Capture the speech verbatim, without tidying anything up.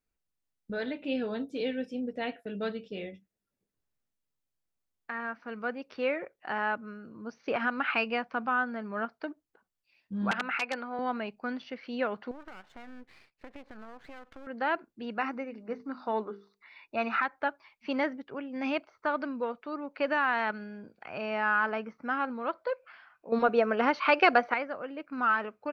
بقولك ايه، هو انت ايه الروتين بتاعك في البودي كير؟ آه في البودي كير، آم، بصي اهم حاجة طبعا المرطب. واهم امم. حاجة ان هو ما يكونش فيه عطور، عشان فكرة ان هو فيه عطور ده بيبهدل الجسم خالص. يعني حتى في ناس بتقول ان هي بتستخدم بعطور وكده، آم، آه، على جسمها المرطب وما بيعملهاش حاجة. بس عايزة اقولك مع كل